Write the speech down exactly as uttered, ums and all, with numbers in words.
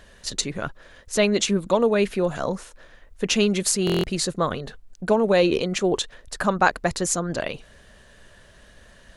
to her, saying that you have gone away for your health, for change of scene, peace of mind. Gone away, in short, to come back better someday.